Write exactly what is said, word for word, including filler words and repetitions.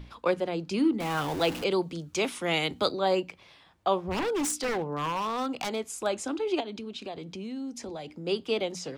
or that I do now, like, it'll be different. But, like, a wrong is still wrong. And it's, like, sometimes you got to do what you got to do to, like, make it and survive.